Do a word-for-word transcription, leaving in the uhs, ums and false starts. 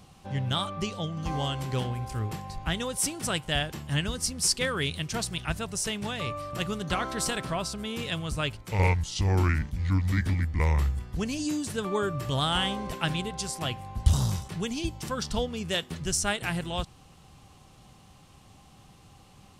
You're not the only one going through it. I know it seems like that, and I know it seems scary, and trust me, I felt the same way. Like when the doctor sat across from me and was like, I'm sorry, you're legally blind. When he used the word blind, I mean, it just like, when he first told me that the sight I had lost